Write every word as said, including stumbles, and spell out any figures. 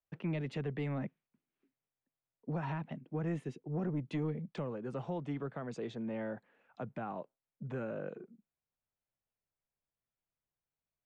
looking at each other being like, what happened? What is this? What are we doing? Totally. There's a whole deeper conversation there about the